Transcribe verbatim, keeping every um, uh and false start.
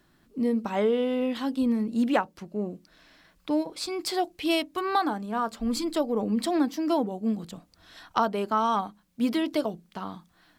말하기는 입이 아프고 또 신체적 피해뿐만 아니라 정신적으로 엄청난 충격을 먹은 거죠. 아, 내가 믿을 데가 없다.